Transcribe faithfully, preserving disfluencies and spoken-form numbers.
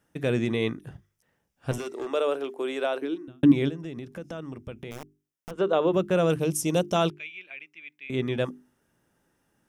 கருதினேன். ஹசரத் உமர் அவர்கள் கூறுகிறார்கள், நான் எழுந்து நிற்கத்தான் முற்பட்டேன். ஹசரத் அபூபக்கர் அவர்கள் சினத்தால் கையில் அடித்துவிட்டு என்னிடம்